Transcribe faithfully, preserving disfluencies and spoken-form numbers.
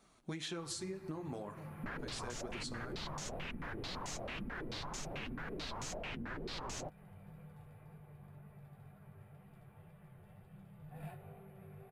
We shall see it no more, I said with a sigh.